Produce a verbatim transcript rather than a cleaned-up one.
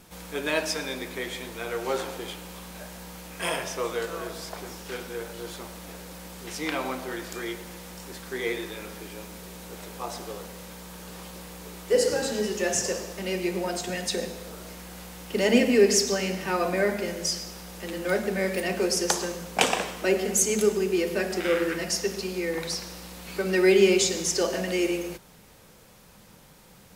And that's an indication that it was a fission. So there, there's, there, there, there's some, the xenon one thirty-three is created in a fission. That's a possibility. This question is addressed to any of you who wants to answer it. Can any of you explain how Americans and the North American ecosystem might conceivably be affected over the next fifty years from the radiation still emanating